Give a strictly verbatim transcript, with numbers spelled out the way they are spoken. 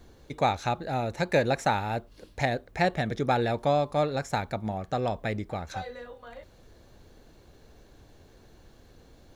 ดีกว่าครับเอ่อถ้าเกิดรักษาแพทย์แพทย์แผนปัจจุบันแล้วก็ก็รักษากับหมอตลอดไปดีกว่าครับ